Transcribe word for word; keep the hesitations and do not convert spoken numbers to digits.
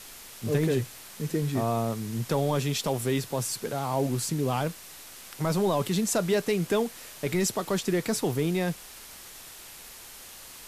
Entende? Ok, entendi. Uh, então a gente talvez possa esperar algo similar. Mas vamos lá, o que a gente sabia até então é que nesse pacote teria Castlevania,